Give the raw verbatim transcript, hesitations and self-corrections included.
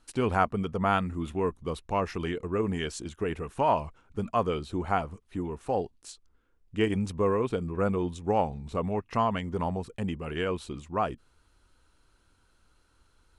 still happen that the man whose work thus partially erroneous is greater far than others who have fewer faults. Gainsborough's and Reynolds' wrongs are more charming than almost anybody else's right.